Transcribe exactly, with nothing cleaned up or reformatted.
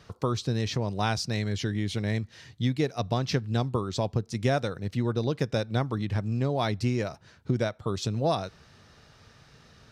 first initial and last name as your username, you get a bunch of numbers all put together. And if you were to look at that number, you'd have no idea who that person was.